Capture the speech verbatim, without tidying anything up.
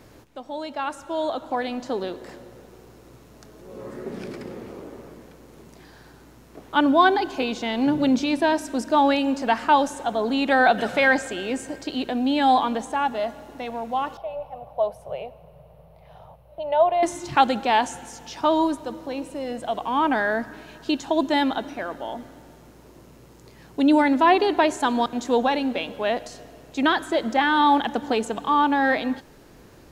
The Holy Gospel according to Luke. On one occasion, when Jesus was going to the house of a leader of the Pharisees to eat a meal on the Sabbath, they were watching him closely. He noticed how the guests chose the places of honor. He told them a parable. When you are invited by someone to a wedding banquet, do not sit down at the place of honor and